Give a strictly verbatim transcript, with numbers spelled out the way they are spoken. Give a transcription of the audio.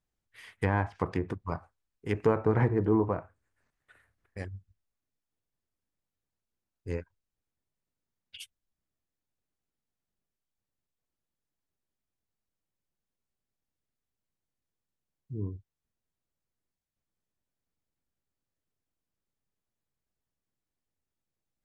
Ya, seperti itu, Pak. Itu aturannya dulu, Pak. Ya, ya, hmm,